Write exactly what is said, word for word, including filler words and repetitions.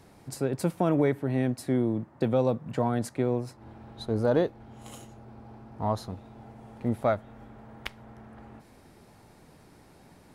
It's a, it's a fun way for him to develop drawing skills. So is that it? Awesome. Give me five.